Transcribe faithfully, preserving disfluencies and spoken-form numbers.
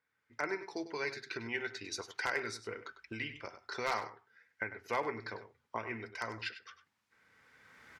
Unincorporated communities of Tylersburg, Lipa, Crown, and Vawenco are in the township.